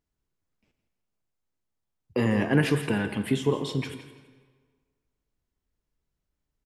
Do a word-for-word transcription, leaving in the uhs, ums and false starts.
آه، انا شفتها، كان في صورة اصلا شفتها.